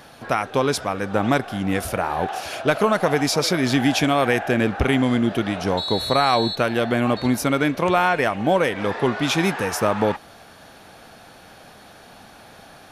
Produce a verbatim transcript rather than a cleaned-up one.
alle spalle da Marchini e Frau. La cronaca vede i sasseresi vicino alla rete nel primo minuto di gioco. Frau taglia bene una punizione dentro l'area, Morello colpisce di testa a botta.